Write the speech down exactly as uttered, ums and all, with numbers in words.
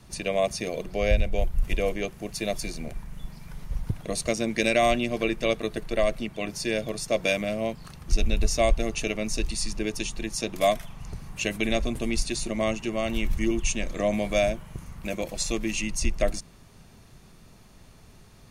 domácího odboje nebo ideoví odpůrci nacismu. Rozkazem generálního velitele protektorátní policie Horsta Böhmeho ze dne desátého července tisíc devět set čtyřicet dva však byli na tomto místě shromážďováni výlučně Rómové nebo osoby žijící tak